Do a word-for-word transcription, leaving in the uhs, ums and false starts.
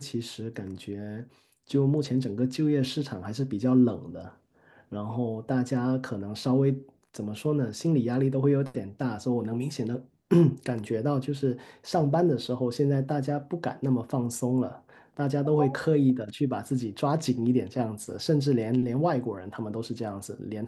其实感觉就目前整个就业市场还是比较冷的，然后大家可能稍微怎么说呢，心理压力都会有点大，所以我能明显的感觉到，就是上班的时候，现在大家不敢那么放松了，大家都会刻意的去把自己抓紧一点这样子，甚至连连外国人他们都是这样子，连